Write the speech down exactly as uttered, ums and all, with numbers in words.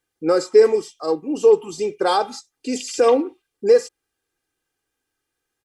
nós temos alguns outros entraves que são necessários.